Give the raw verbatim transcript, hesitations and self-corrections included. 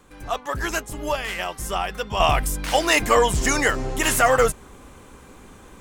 A burger that's way outside the box. Only at Carl's Junior Get a sourdough